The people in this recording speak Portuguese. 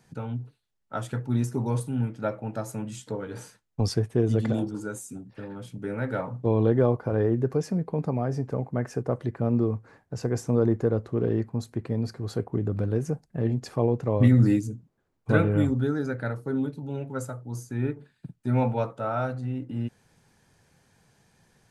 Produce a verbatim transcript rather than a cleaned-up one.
Então, acho que é por isso que eu gosto muito da contação de histórias Com e certeza, de cara. livros assim. Então, eu acho bem legal. Pô, legal, cara. E depois você me conta mais, então, como é que você está aplicando essa questão da literatura aí com os pequenos que você cuida, beleza? Aí a gente se fala outra hora. Beleza. Valeu. Tranquilo, beleza, cara. Foi muito bom conversar com você. Tenha uma boa tarde e